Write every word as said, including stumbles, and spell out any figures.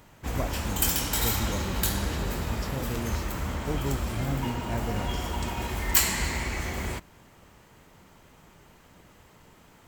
question what he was until there was overwhelming evidence